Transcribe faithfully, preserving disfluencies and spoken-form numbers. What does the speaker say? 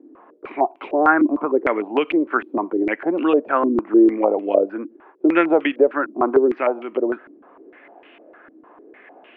cl- climb up it like I was looking for something, and I couldn't really tell in the dream what it was. And sometimes I'd be different on different sides of it, but it was